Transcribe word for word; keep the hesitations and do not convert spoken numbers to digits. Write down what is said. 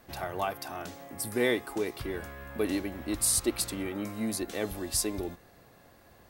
entire lifetime. It's very quick here, but it, it sticks to you and you use it every single day.